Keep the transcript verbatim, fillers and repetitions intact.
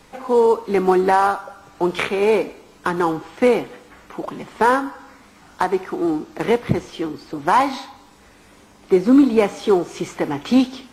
que les mollahs ont créé un enfer pour les femmes avec une répression sauvage, des humiliations systématiques,